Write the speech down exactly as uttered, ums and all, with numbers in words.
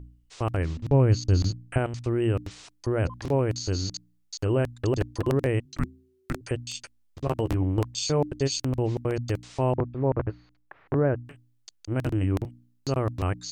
Five voices have three of correct voices. Select lip rate. Pitched volume will show additional voice if followed voice. Red menu. Zarbox